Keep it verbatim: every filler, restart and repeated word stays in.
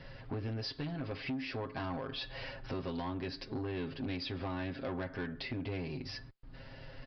Within the span of a few short hours, though the longest lived may survive a record two days.